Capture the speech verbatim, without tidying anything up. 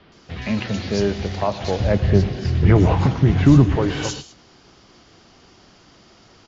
Entrances, the possible exits. You walk me through the place.